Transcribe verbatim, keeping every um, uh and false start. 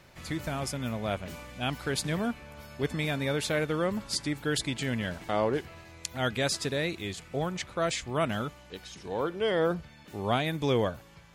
two thousand eleven. I'm Chris Neumer. With me on the other side of the room, Steve Gursky Junior Howdy. Our guest today is Orange Crush runner extraordinaire Ryan Bluer.